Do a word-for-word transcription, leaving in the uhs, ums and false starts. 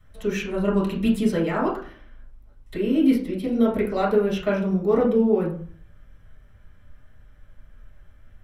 в разработке пяти заявок, ты действительно прикладываешь каждому городу